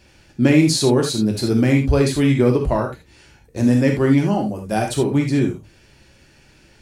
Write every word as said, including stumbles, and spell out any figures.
main source and the, to the main place where you go, the park, and then they bring you home. Well, that's what we do.